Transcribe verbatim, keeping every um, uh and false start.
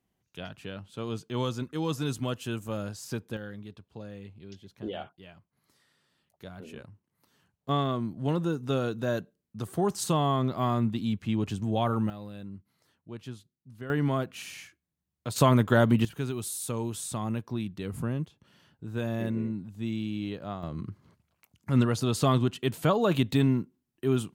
Gotcha. So it was it wasn't it wasn't as much of a sit there and get to play. It was just kind yeah. of yeah. Gotcha. Mm-hmm. Um, one of the the that the fourth song on the E P, which is Watermelon, which is very much a song that grabbed me just because it was so sonically different than mm-hmm. the um than the rest of the songs, which it felt like it didn't. It was